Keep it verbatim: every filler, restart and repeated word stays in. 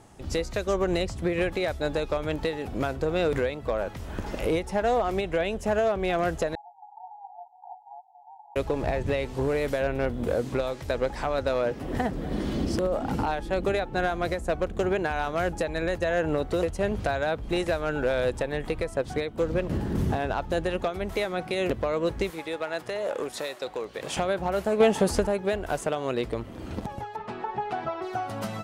চেষ্টা করব নেক্সট ভিডিওটি আপনাদের কমেন্টের মাধ্যমে ড্রয়িং করার। এছাড়াও আমি ড্রয়িং ছাড়াও আমি আমার চ্যানেল এরকম অ্যাজ লাইক ঘুরে বেড়ানোর ব্লগ, তারপর খাওয়া দাওয়ার, হ্যাঁ। সো আশা করি আপনারা আমাকে সাপোর্ট করবেন। আর আমার চ্যানেলে যারা নতুন আছেন তারা প্লিজ আমার চ্যানেলটিকে সাবস্ক্রাইব করবেন। আর আপনাদের কমেন্টটি আমাকে পরবর্তী ভিডিও বানাতে উৎসাহিত করবে। সবাই ভালো থাকবেন, সুস্থ থাকবেন। আসসালামু আলাইকুম।